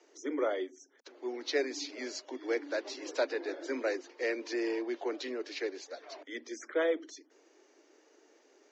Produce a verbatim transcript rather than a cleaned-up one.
Zimrise. We will cherish his good work that he started at Zimrise, and uh, we continue to cherish that. He described